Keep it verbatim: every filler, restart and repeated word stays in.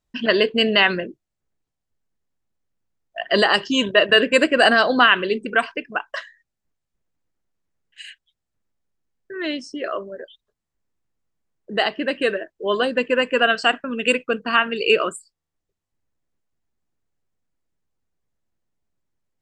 احنا الاتنين نعمل. لا اكيد، ده ده كده كده انا هقوم اعمل، انت براحتك بقى. ماشي يا قمر. ده كده كده والله، ده كده كده انا مش عارفه من غيرك كنت هعمل ايه اصلا.